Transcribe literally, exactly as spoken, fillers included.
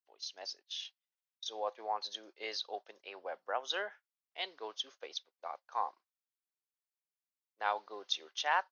voice message. So what we want to do is open a web browser and go to facebook dot com. Now go to your chat